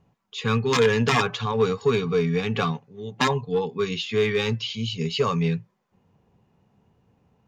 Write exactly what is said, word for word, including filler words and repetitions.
全国人大常委会委员长吴邦国为学员题写校名。